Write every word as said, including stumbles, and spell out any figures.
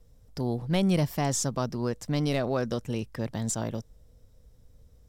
Mennyire felszabadult, mennyire oldott légkörben zajlott?